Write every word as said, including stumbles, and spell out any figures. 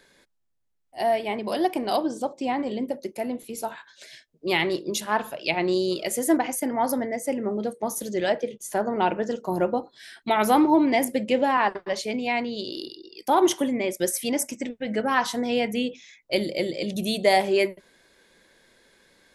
آه يعني بقول لك ان اه بالظبط، يعني اللي انت بتتكلم فيه صح. يعني مش عارفه، يعني اساسا بحس ان معظم الناس اللي موجوده في مصر دلوقتي اللي بتستخدم العربيات الكهرباء، معظمهم ناس بتجيبها علشان يعني، طبعا مش كل الناس بس في ناس كتير بتجيبها عشان هي دي ال- ال- الجديده، هي